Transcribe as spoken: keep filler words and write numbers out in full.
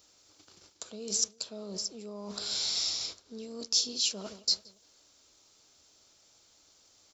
Please close your new t-shirt.